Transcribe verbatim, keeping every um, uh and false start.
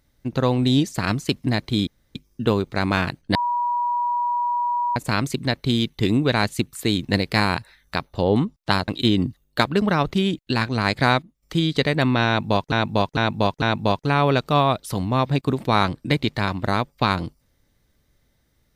ตรงนี้สามสิบนาทีโดยประมาณนะสามสิบนาทีถึงเวลา สิบสี่นาฬิกากับผมตาตังอินกับเรื่องราวที่หลากหลายครับที่จะได้นำมาบอกลาบอกลาบอกลาบอกเล่าแล้วก็ส่งมอบให้คุณผู้ฟังได้ติดตามรับฟัง